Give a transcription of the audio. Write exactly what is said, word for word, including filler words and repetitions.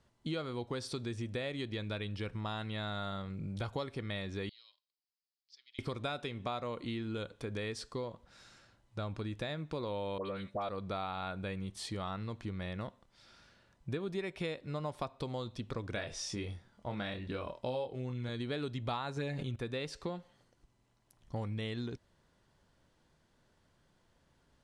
Io avevo questo desiderio di andare in Germania da qualche mese. Io, se vi ricordate, imparo il tedesco da un po' di tempo, lo, lo imparo da, da inizio anno più o meno. Devo dire che non ho fatto molti progressi, o meglio, ho un livello di base in tedesco, o nel